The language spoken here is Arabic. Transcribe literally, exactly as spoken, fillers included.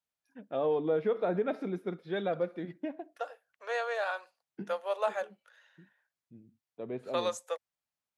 آه والله شُفت أدي نفس الاستراتيجية اللي هبَتّ بيها. طيب، مِيَّة، مِيَّة يا عم، طب والله حلو. إمم، طب اسأل أنت. خلاص طب